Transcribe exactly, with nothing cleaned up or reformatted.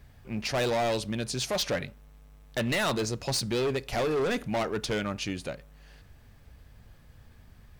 and Trey Lyles minutes is frustrating. And now there's a possibility that Kelly Olynyk might return on Tuesday.